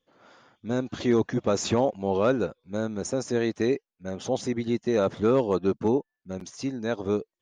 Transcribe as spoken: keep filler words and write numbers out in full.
Même préoccupation morale, même sincérité, même sensibilité à fleur de peau, même style nerveux.